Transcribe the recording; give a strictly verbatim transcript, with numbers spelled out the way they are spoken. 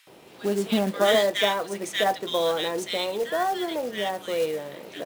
with his hand forward, that was acceptable, and I'm saying it doesn't exactly. Uh,